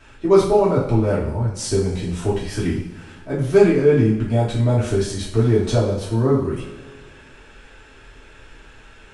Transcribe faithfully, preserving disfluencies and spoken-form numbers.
He was born at Palermo in seventeen forty-three and very early began to manifest his brilliant talents for roguery.